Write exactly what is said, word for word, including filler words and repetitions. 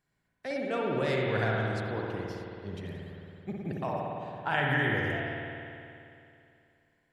Ain't no way we're having this court case in January. No, I agree with you.